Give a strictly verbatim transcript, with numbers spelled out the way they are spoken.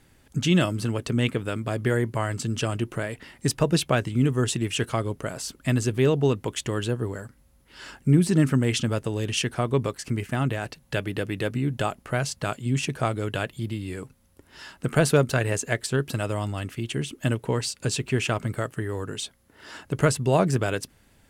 Genomes and What to Make of Them by Barry Barnes and John Dupre is published by the University of Chicago Press and is available at bookstores everywhere. News and information about the latest Chicago books can be found at w w w dot press dot u chicago dot e d u. The Press website has excerpts and other online features, and of course, a secure shopping cart for your orders. The Press blogs about its